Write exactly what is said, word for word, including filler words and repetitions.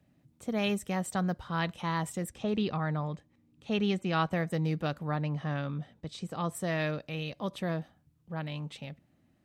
Today's guest on the podcast is Katie Arnold. Katie is the author of the new book, Running Home, but she's also a ultra running champion.